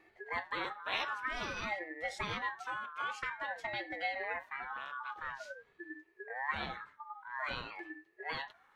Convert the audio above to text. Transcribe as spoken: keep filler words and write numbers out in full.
Well, that, that's why I decided to do something to make the game more fun, because red, red, red,